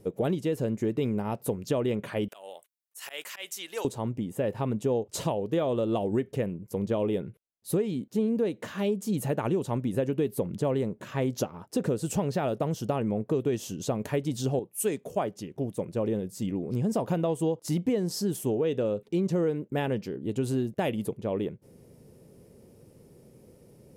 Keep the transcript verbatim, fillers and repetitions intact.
管理阶层决定拿总教练开刀哦。才开季六场比赛，他们就炒掉了老 Ripken 总教练，所以精英队开季才打六场比赛就对总教练开闸，这可是创下了当时大联盟各队史上开季之后最快解雇总教练的记录。你很少看到说，即便是所谓的 interim manager， 也就是代理总教练，